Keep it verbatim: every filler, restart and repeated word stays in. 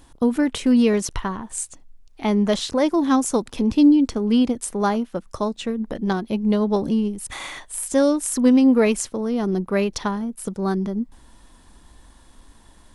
Over two years passed, and the Schlegel household continued to lead its life of cultured but not ignoble ease, still swimming gracefully on the grey tides of London.